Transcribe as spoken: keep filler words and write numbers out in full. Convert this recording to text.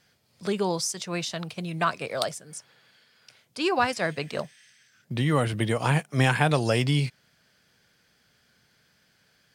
legal situation can you not get your license? D U Is are a big deal. D U Is are a big deal. I, I mean, I had a lady